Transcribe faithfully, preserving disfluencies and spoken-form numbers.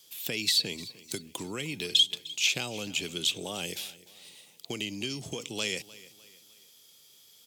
facing the greatest challenge of his life, when he knew what lay ahead.